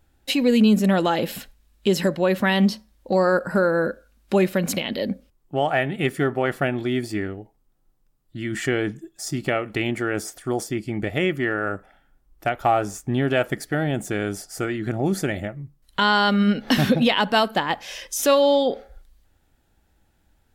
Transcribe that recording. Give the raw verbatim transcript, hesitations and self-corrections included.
she really needs in her life is her boyfriend or her boyfriend stand-in. Well, and if your boyfriend leaves you, you should seek out dangerous, thrill-seeking behavior that cause near-death experiences so that you can hallucinate him. Um, yeah, about that. So